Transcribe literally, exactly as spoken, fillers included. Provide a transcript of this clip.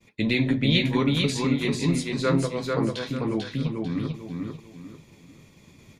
In dem Gebiet wurden Fossilien insbesondere von Trilobiten